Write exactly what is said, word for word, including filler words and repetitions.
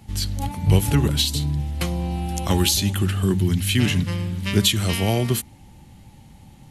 above the rest. Our secret herbal infusion lets you have all the